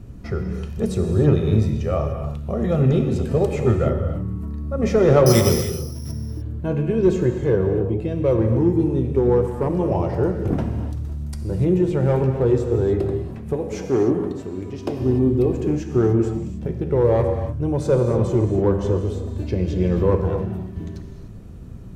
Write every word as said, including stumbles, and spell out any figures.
It's a really easy job. All you're going to need is a Phillips screwdriver. Let me show you how we do it. Now to do this repair, we'll begin by removing the door from the washer. The hinges are held in place with a Phillips screw, so we just need to remove those two screws, take the door off, and then we'll set it on a suitable work surface to change the inner door panel.